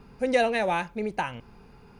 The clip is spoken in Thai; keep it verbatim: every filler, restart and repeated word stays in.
เพื่อนเยอะแล้วไงวะไม่มีตังค์